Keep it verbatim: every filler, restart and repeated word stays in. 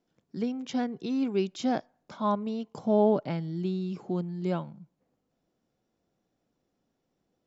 Lim Cherng Yih Richard, Tommy Koh and Lee Hoon Leong.